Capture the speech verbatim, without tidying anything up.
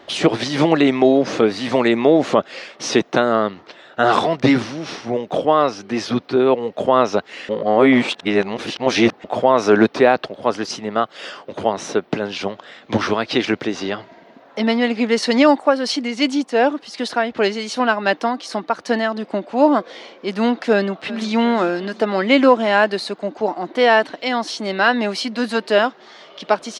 sur Vivons les Mauves. Vivons les Mauves, c'est un, un rendez-vous où on croise des auteurs, on croise, on, on croise le théâtre, on croise le cinéma, on croise plein de gens. Bonjour, à qui ai-je le plaisir ? Emmanuel Grivelet-Saunier, on croise aussi des éditeurs, puisque je travaille pour les éditions L'Harmattan, qui sont partenaires du concours. Et donc, nous publions euh, notamment les lauréats de ce concours en théâtre et en cinéma, mais aussi d'autres auteurs qui participent